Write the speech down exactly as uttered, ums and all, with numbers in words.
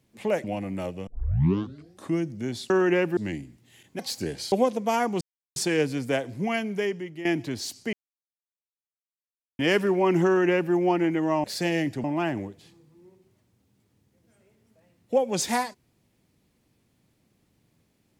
reflect one another. Could this word ever mean? That's this. So what the Bible says is that when they began to speak, everyone heard everyone in their own saying to one language. What was happening?